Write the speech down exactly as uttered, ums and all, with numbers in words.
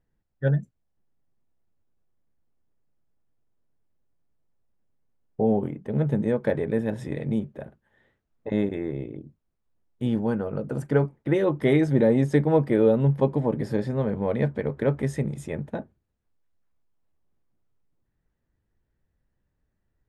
¿Opciones? Uy, tengo entendido que Ariel es la sirenita. Eh, y bueno, lo otro creo, creo que es, mira, ahí estoy como que dudando un poco porque estoy haciendo memoria, pero creo que es Cenicienta.